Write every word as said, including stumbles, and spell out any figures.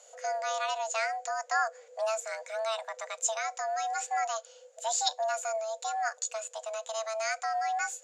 えられるじゃん等々皆さん考えることが違うと思いますので、ぜひ皆さんの意見も聞かせていただければなと思います。